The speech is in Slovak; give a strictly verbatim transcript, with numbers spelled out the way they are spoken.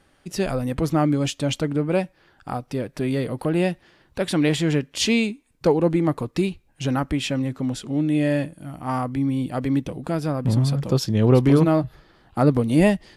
ale nepoznám ju ešte až tak dobre a tie, to jej okolie, tak som riešil, že či to urobím ako ty, že napíšem niekomu z únie, aby mi, aby mi to ukázal, aby som no, sa to, to si neurobil. Spoznal, alebo nie.